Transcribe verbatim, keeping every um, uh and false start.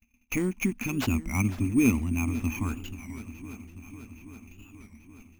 Character comes up out of the will and out of the heart.